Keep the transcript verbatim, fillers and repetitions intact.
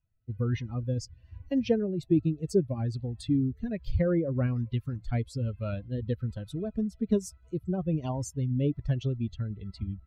version of this. And generally speaking, it's advisable to kind of carry around different types of uh, different types of weapons, because if nothing else, they may potentially be turned into